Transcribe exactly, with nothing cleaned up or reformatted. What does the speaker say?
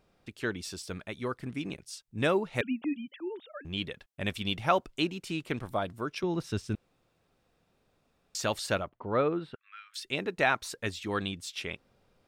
security system at your convenience. No heavy-duty tools are needed. And if you need help, A D T can provide virtual assistance. Self-setup grows, moves, and adapts as your needs change.